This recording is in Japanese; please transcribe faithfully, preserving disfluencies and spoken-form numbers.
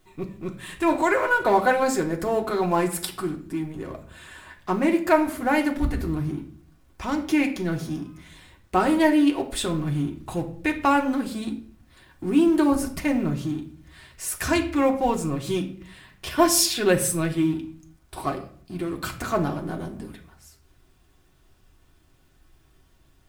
でもこれはなんか分かりますよね。とおかが毎月来るっていう意味では。アメリカンフライドポテトの日、パンケーキの日、バイナリーオプションの日、コッペパンの日、ウィンドウズテンの日、スカイプロポーズの日、キャッシュレスの日とかいろいろカタカナが並んでおります。